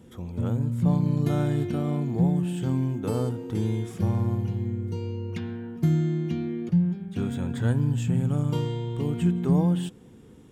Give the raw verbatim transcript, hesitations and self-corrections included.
从远方来到陌生的地方，就像沉睡了不知多少